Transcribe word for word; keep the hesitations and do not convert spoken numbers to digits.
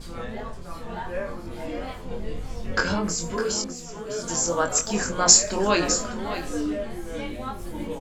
как сбросить с заводских настроек